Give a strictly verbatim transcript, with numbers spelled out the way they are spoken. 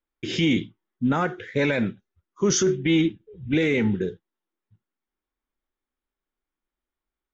he, not Helen, who should be blamed.